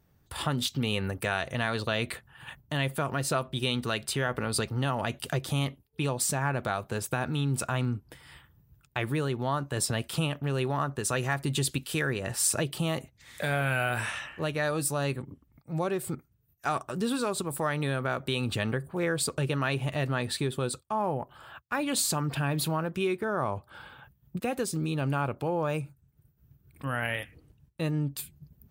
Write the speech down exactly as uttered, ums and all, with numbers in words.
punched me in the gut, and I was like, and I felt myself beginning to like tear up, and I was like, no, I, I can't feel sad about this. That means I'm, I really want this, and I can't really want this. I have to just be curious. I can't, uh, like, I was like, what if, uh, this was also before I knew about being genderqueer, so like in my head, my excuse was, oh, I just sometimes want to be a girl. That doesn't mean I'm not a boy. Right. And